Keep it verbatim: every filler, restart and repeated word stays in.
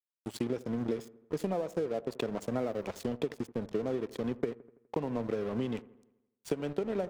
sus siglas en inglés, es una base de datos que almacena la relación que existe entre una dirección I P con un nombre de dominio. Se inventó en el año